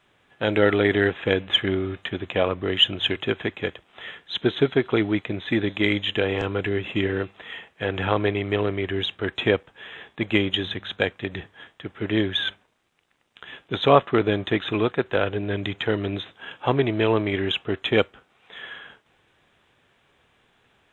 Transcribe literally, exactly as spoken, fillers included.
and are later fed through to the calibration certificate. Specifically, we can see the gauge diameter here and how many millimeters per tip the gauge is expected to produce. The software then takes a look at that and then determines how many millimeters per tip